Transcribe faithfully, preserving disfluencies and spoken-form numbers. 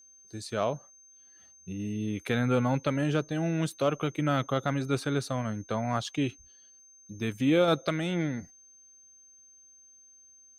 potencial. E querendo ou não, também já tem um histórico aqui na, com a camisa da seleção, né? Então acho que devia também